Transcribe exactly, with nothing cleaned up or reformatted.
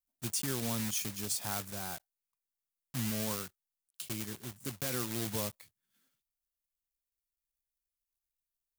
the tier one should just have that more cater, the better rule book.